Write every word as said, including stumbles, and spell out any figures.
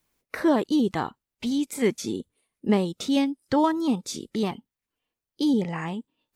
刻意的逼自己每天多念几遍，一来